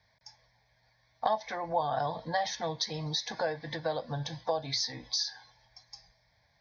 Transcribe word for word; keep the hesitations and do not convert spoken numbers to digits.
After a while, national teams took over development of bodysuits.